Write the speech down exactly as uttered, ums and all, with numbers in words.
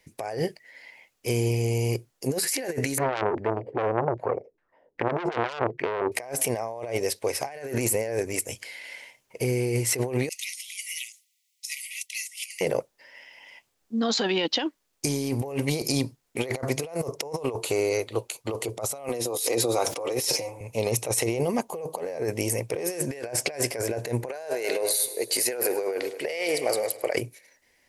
Pal. Eh, no sé si era de Disney o de Nickelodeon, no me acuerdo. Pero no sé, que el casting ahora y después. Ah, era de Disney, era de Disney. Eh, se volvió transgénero. No sabía, Cha. Y volví, y recapitulando todo lo que, lo que, lo que pasaron esos, esos actores en, en esta serie, no me acuerdo cuál era de Disney, pero es de las clásicas de la temporada de los hechiceros de Waverly Place, más o menos por ahí.